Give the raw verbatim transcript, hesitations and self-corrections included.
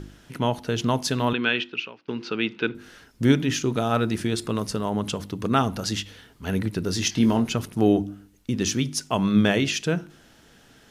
gemacht hast, nationale Meisterschaft und so weiter, würdest du gerne die Fußballnationalmannschaft übernehmen? Das ist, meine Güte, das ist die Mannschaft, die in der Schweiz am meisten